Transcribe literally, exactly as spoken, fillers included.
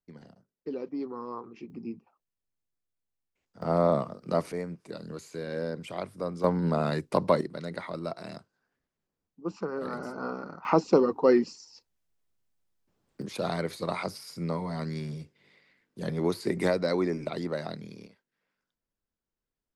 يعني. القديمة مش الجديدة. اه لا فهمت يعني، بس آه، مش عارف ده نظام آه، يتطبق يبقى ناجح ولا لا يعني. بص يعني أنا حاسه يبقى كويس. مش عارف صراحة، حاسس ان هو يعني، يعني بص اجهاد قوي للعيبة يعني.